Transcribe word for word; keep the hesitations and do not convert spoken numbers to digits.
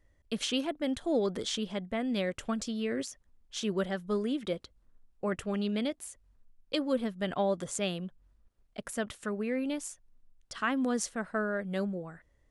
If she had been told that she had been there twenty years, she would have believed it. Or twenty minutes, it would have been all the same. Except for weariness, time was for her no more.